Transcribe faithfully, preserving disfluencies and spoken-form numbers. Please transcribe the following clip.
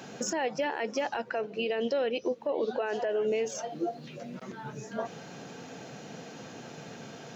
uzajya ajya akabwira Ndoli uko u Rwanda rumeze